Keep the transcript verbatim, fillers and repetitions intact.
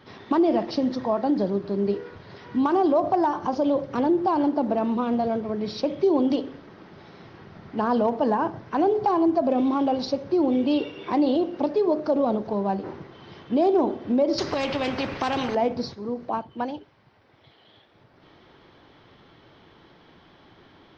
మన రక్షించుకోవడం జరుగుతుంది. మన లోపల అసలు అనంత అనంత బ్రహ్మాండాలైనటువంటి శక్తి ఉంది. నా లోపల అనంత అనంత బ్రహ్మాండాల శక్తి ఉంది అని ప్రతి ఒక్కరూ అనుకోవాలి. నేను మెరిసిపోయేటువంటి పరం లైట్ స్వరూపాత్మని.